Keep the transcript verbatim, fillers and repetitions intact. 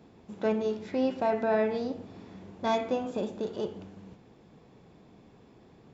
twenty three February nineteen sixty eight